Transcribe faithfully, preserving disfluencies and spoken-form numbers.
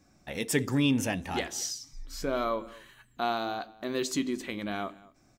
It's a green Zentai. Yes. So, uh, and there's two dudes hanging out.